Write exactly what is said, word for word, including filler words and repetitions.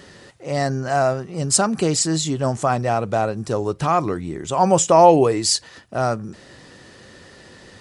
And uh, in some cases, you don't find out about it until the toddler years. Almost always, um,